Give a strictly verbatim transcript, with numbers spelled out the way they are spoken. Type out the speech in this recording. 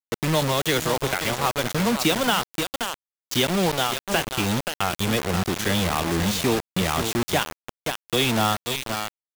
听众朋友这个时候会打电话问陈峰，节目呢？节目呢？节目呢暂停啊，因为我们主持人也要轮休，也要休假，所以呢，所以呢，